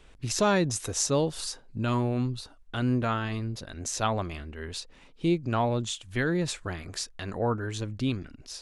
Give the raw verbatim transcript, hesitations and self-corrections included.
Besides the sylphs, gnomes, undines, and salamanders, he acknowledged various ranks and orders of demons.